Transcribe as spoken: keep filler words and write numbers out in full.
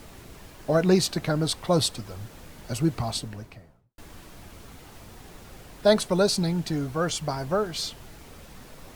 or at least to come as close to them as we possibly can. Thanks for listening to Verse by Verse.